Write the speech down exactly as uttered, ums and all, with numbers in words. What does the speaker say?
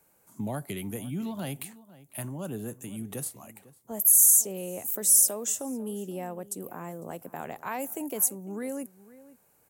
marketing that you like, and what is it that you dislike? Let's see. For social media, what do I like about it? I think it's really